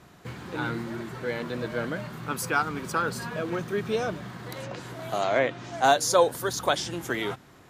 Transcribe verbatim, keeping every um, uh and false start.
I'm Brandon, the drummer. I'm Scott, I'm the guitarist. And we're three P M. All right. Uh, so, first question for you.